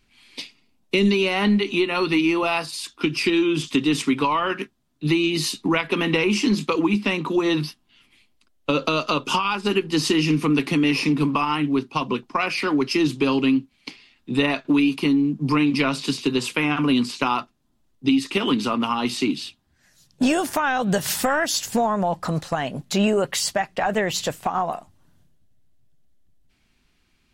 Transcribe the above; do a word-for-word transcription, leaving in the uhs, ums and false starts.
In the end, you know, the U S could choose to disregard these recommendations, but we think with a, a, a positive decision from the Commission combined with public pressure, which is building, that we can bring justice to this family and stop these killings on the high seas. You filed the first formal complaint. Do you expect others to follow?